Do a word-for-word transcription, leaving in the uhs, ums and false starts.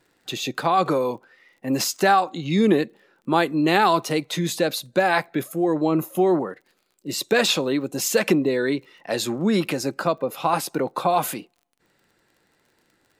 to Chicago, and the stout unit might now take two steps back before one forward, especially with the secondary as weak as a cup of hospital coffee.